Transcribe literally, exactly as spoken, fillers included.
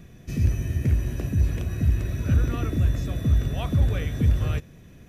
Better not have let someone walk away with my...